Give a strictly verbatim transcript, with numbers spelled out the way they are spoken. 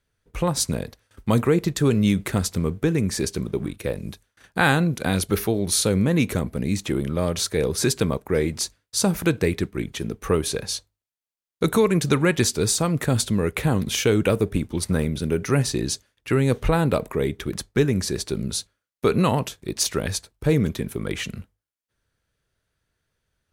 PlusNet migrated to a new customer billing system at the weekend, and, as befalls so many companies during large-scale system upgrades, suffered a data breach in the process. According to the Register, some customer accounts showed other people's names and addresses during a planned upgrade to its billing systems, but not, it stressed, payment information.